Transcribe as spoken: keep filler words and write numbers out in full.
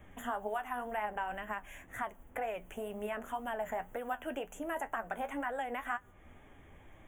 ค่ะเพราะว่าทางโรงแรมเรานะคะคัดเกรดพรีเมียมเข้ามาเลยค่ะเป็นวัตถุดิบที่มาจากต่างประเทศทั้งนั้นเลยนะคะ